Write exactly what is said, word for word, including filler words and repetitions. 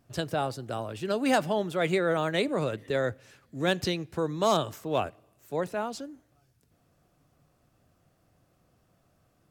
ten thousand dollars. You know, we have homes right here in our neighborhood. They're renting per month, what, four thousand dollars?